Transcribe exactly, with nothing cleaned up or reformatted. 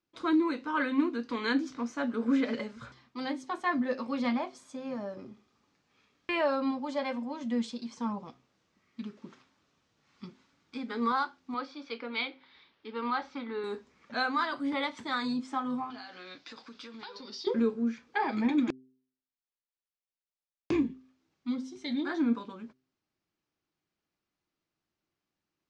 Montre-nous et parle-nous de ton indispensable rouge à lèvres. Mon indispensable rouge à lèvres, c'est euh, euh, mon rouge à lèvres rouge de chez Yves Saint Laurent. Il est cool. Mm. Et ben moi, moi aussi c'est comme elle. Et ben moi c'est le... Euh, moi le rouge à lèvres c'est un Yves Saint Laurent, là, le pure couture. Mais ah toi aussi? Le rouge. Ah même. Moi aussi c'est lui. Ah j'ai même pas entendu.